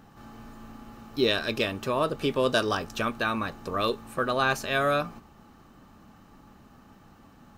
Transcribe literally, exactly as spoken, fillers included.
yeah, again, to all the people that, like, jumped down my throat for the last era,